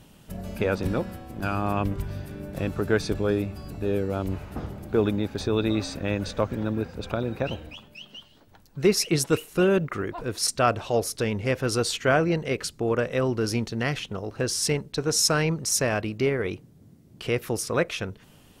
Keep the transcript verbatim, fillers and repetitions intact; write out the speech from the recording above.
cows in milk, um, and progressively they're um, building new facilities and stocking them with Australian cattle. This is the third group of stud Holstein heifers Australian exporter Elders International has sent to the same Saudi dairy. Careful selection